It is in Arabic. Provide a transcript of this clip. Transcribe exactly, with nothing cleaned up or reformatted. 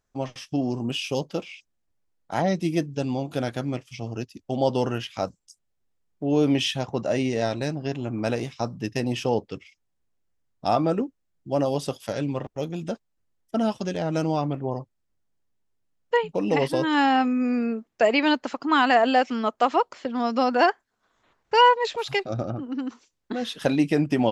مشهور مش شاطر، عادي جدا ممكن اكمل في شهرتي وما اضرش حد، ومش هاخد اي اعلان غير لما الاقي حد تاني شاطر عمله، وانا واثق في علم الراجل ده، فانا هاخد الاعلان واعمل وراه بكل بساطة. احنا م، تقريبا اتفقنا على ألا نتفق في الموضوع ده، مش مشكلة. ماشي، خليك انت